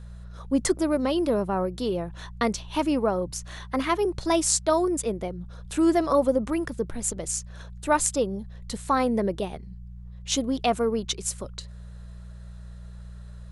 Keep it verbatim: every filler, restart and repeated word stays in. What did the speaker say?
We took the remainder of our gear and heavy ropes, and having placed stones in them, threw them over the brink of the precipice, thrusting to find them again, should we ever reach its foot.